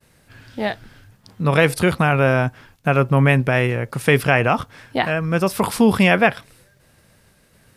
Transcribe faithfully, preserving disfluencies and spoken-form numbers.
Ja. Nog even terug naar, de, naar dat moment bij uh, Café Vrijdag. Ja. Uh, met wat voor gevoel ging jij weg?